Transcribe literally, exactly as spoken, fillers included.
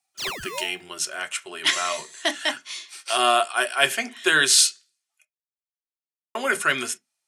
what the game was actually about. uh, I, I think there's... I want to frame this